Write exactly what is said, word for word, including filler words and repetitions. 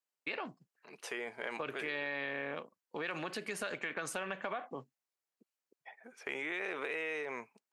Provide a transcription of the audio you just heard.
vieron. Sí, em, porque eh, hubieron muchos que, que alcanzaron a escapar, pues. Sí, eh,